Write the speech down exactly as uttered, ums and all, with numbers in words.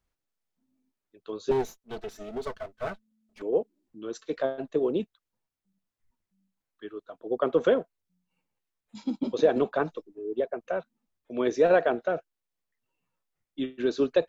Entonces nos decidimos a cantar. Yo no es que cante bonito, pero tampoco canto feo. O sea, no canto como debería cantar, como deseara cantar. Y resulta